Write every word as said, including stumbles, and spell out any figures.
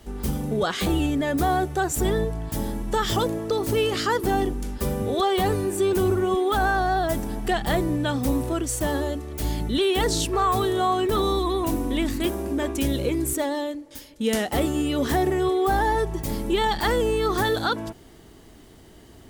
وحينما تصل تحط في حذر، وينزل الرواد كأنهم فرسان ليجمعوا العلوم لخدمة الإنسان. يا أيها الرواد، يا أيها الأبطال.